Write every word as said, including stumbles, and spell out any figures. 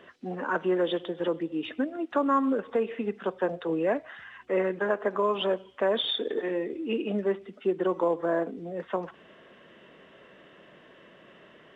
a wiele rzeczy zrobiliśmy. No i to nam w tej chwili procentuje, dlatego że też i inwestycje drogowe są w